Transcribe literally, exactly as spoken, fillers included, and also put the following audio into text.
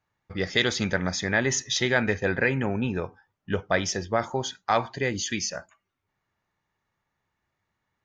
Los viajeros internacionales llegan desde el Reino Unido, los Países Bajos, Austria y Suiza.